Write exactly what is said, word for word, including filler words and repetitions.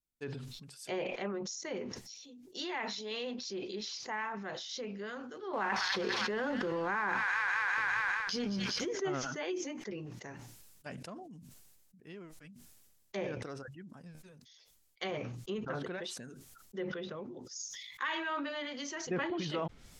Cedo, muito cedo. É, é muito cedo. E a gente estava chegando lá, chegando lá de dezesseis e trinta. Ah, então eu, hein? É. Eu ia atrasar demais. É, então depois, depois do almoço. Aí meu amigo ele disse assim, depois mas